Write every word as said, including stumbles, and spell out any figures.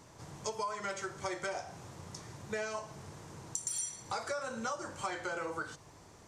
a volumetric pipette. Now, I've got another pipette over here.